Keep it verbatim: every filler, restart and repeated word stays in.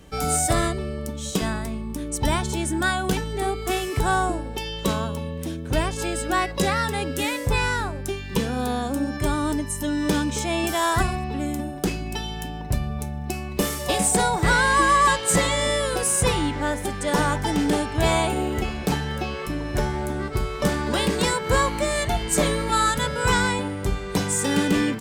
Sunshine splashes my window pane, cold heart crashes right down again now. You're gone, it's the wrong shade of blue. It's so hard to see past the dark and the grey when you're broken into